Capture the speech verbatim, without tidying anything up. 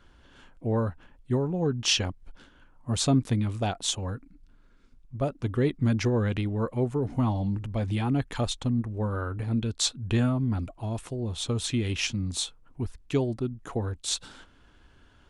or your lordship, or something of that sort. But the great majority were overwhelmed by the unaccustomed word and its dim and awful associations with gilded courts.